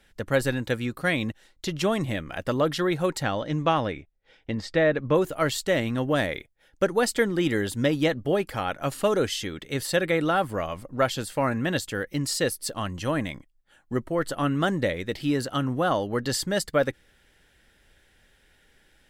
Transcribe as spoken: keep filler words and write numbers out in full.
the president of Ukraine, to join him at the luxury hotel in Bali. Instead, both are staying away. But Western leaders may yet boycott a photo shoot if Sergei Lavrov, Russia's foreign minister, insists on joining. Reports on Monday that he is unwell were dismissed by the